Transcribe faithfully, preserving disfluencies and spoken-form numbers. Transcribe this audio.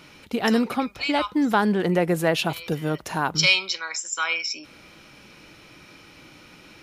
die einen kompletten Wandel in der Gesellschaft bewirkt haben.